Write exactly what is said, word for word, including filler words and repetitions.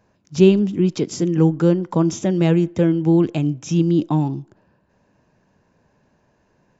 James Richardson Logan, Constance Mary Turnbull and Jimmy Ong.